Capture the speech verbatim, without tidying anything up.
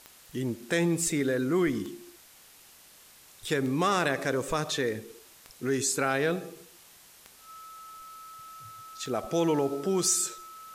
intențiile Lui, chemarea care o face lui Israel, și la polul opus